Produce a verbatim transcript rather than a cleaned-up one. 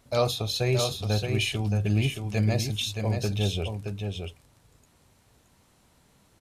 also says also that says we should that believe we should the message of the desert. Of the desert.